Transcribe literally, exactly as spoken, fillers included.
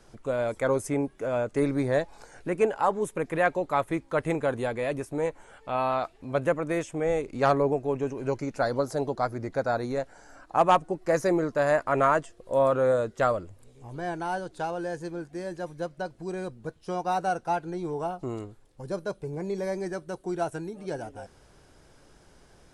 Kerosene तेल भी है, लेकिन अब उस प्रक्रिया को काफ़ी कठिन कर दिया गया है, जिसमें मध्य प्रदेश में यहाँ लोगों को जो जो कि ट्राइबल्स हैं, इनको काफ़ी दिक्कत आ रही है। अब आपको कैसे मिलता है अनाज और चावल? हमें अनाज और चावल ऐसे मिलते हैं जब जब तक पूरे बच्चों का आधार कार्ड नहीं होगा और जब तक फिंगर नहीं लगेंगे, जब तक कोई राशन नहीं दिया जाता है।